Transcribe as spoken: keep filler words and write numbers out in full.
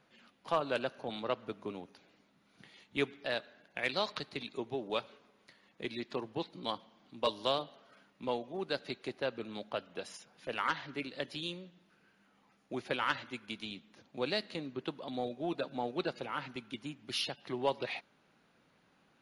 قال لكم رب الجنود. يبقى علاقة الأبوة اللي تربطنا بالله موجودة في الكتاب المقدس في العهد القديم وفي العهد الجديد، ولكن بتبقى موجودة موجودة في العهد الجديد بالشكل واضح.